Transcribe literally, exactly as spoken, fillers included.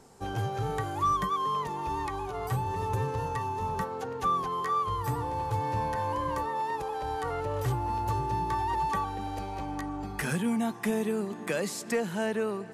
करुणा करो कष्ट हरो